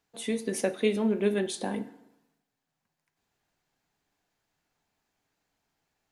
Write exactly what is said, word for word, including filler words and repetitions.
Pontius de sa prison de Loevestein.